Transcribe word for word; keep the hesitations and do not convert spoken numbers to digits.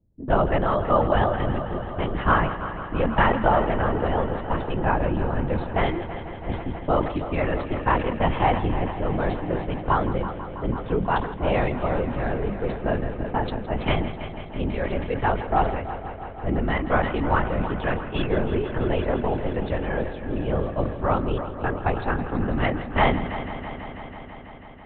Dolphin Alpha well and, and hi. We are bad dog and unwell, just passing out, you understand? As he spoke, he feared us beside the head he had so mercilessly pounded, and threw back there involuntarily bristled as the touch of the hand, endured it without profit. When the man brought him water, he drank eagerly, and later bolted a generous meal of raw meat, cut by chunk from the man's hand.